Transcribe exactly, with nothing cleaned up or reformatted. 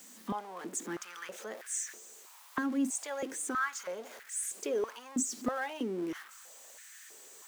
onwards, my dear leaflets. Are we still excited? Still in spring?